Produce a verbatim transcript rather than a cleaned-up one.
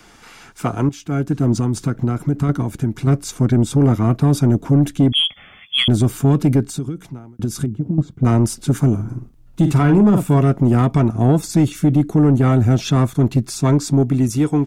veranstaltet am Samstagnachmittag auf dem Platz vor dem Soler Rathaus eine Kundgebung, eine sofortige Zurücknahme des Regierungsplans zu verlangen. Die Teilnehmer forderten Japan auf, sich für die Kolonialherrschaft und die Zwangsmobilisierung